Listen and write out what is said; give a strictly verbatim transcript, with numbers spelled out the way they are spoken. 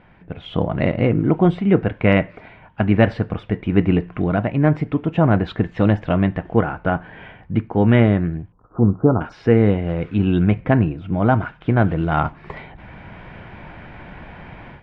persone, e lo consiglio perché ha diverse prospettive di lettura. Beh, innanzitutto c'è una descrizione estremamente accurata di come funzionasse il meccanismo, la macchina della